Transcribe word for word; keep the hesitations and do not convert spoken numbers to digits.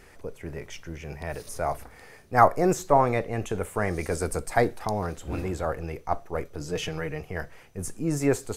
put through the extrusion head itself. Now, installing it into the frame, because it's a tight tolerance when these are in the upright position right in here, it's easiest to